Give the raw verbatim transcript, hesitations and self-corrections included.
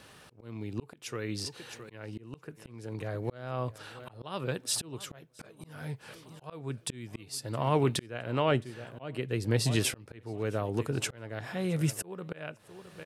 when we look at trees, you know, you look at things and go, well, I love it, it still looks great, but, you know, I would do this and I would do that. And I I get these messages from people where they'll look at the tree and I go, hey, have you thought about